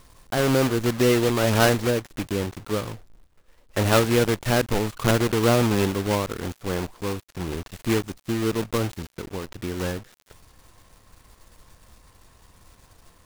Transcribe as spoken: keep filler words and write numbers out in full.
I remember the day when my hind legs began to grow, and how the other tadpoles crowded around me in the water and swam close to me to feel the two little bunches that were to be legs.